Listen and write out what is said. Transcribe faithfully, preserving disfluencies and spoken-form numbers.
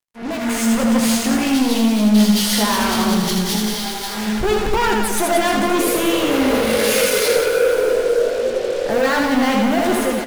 mixed with the strange sound. Reports of an ugly scene around the magnificent